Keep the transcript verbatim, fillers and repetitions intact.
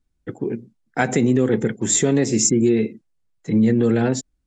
ha tenido repercusiones y sigue teniéndolas